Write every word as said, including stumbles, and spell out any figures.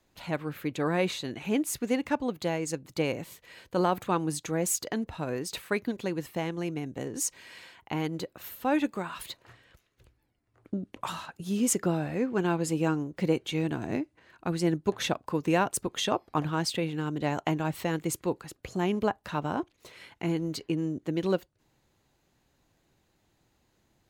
have refrigeration. Hence, within a couple of days of the death, the loved one was dressed and posed, frequently with family members, and photographed. Oh, years ago, when I was a young cadet journo, I was in a bookshop called the Arts Bookshop on High Street in Armidale, and I found this book, a plain black cover, and in the middle of